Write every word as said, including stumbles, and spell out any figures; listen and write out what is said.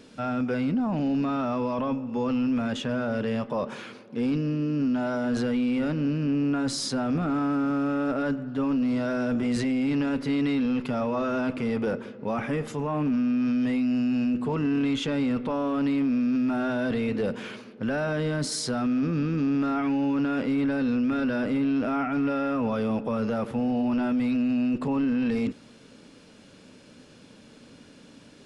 بينهما ورب المشارق إنا زينا السماء الدنيا بزينة الكواكب وحفظا من كل شيطان مارد لا يسمعون إلى الملأ الأعلى ويقذفون من كل